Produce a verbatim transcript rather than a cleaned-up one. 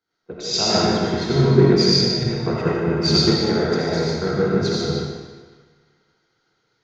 The design is presumably a significant portrait of the Soviet era text of urban Israel.